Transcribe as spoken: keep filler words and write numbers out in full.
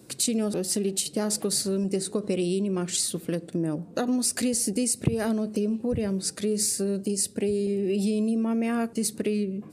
Cine o să le citească, o să-mi descopere inima și sufletul meu. Am scris despre anotimpuri, am scris despre inima mea, despre